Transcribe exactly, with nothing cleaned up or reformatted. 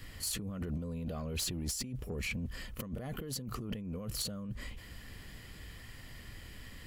two hundred million dollars Series C portion from backers including Northzone,